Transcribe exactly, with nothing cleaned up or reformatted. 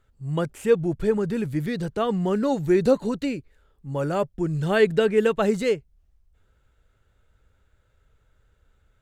मत्स्य बुफेमधील विविधता मनोवेधक होती! मला पुन्हा एकदा गेलं पाहिजे.